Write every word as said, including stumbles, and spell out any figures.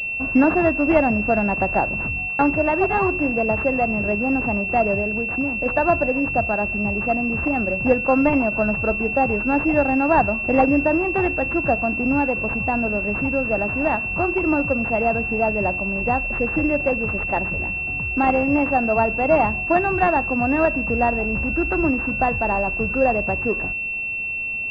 no se detuvieron ni fueron atacados. Aunque la vida útil de la celda en el relleno sanitario del Whitney estaba prevista para finalizar en diciembre y el convenio con los propietarios no ha sido renovado, el Ayuntamiento de Pachuca continúa depositando los residuos de la ciudad, confirmó el comisariado ejidal de la comunidad, Cecilio Tellez Escárcega. María Inés Sandoval Perea fue nombrada como nueva titular del Instituto Municipal para la Cultura de Pachuca.